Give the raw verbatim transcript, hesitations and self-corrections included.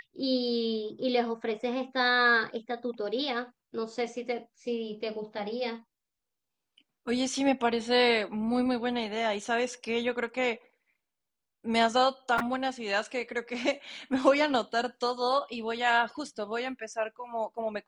y, y les ofreces esta, esta tutoría. No sé si te, si te gustaría. Oye, sí, me parece muy, muy buena idea. Y sabes qué, yo creo que me has dado tan buenas ideas que creo que me voy a anotar todo y voy a, justo, voy a empezar como, como me